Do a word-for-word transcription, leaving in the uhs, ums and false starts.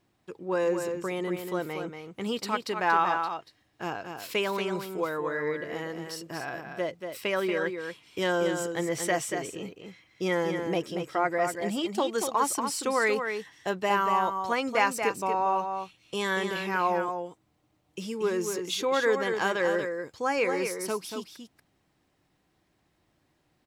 was, was Brandon, Brandon Fleming, Fleming, and he and talked, he talked about, about uh, failing, failing forward, and, and uh, that, that failure, failure is a necessity, a necessity in, in making, making progress. progress. And he and told he this told awesome, awesome story, story about, about playing, playing basketball, basketball and, and how he was, he was shorter, shorter than, than other players, players so he, so he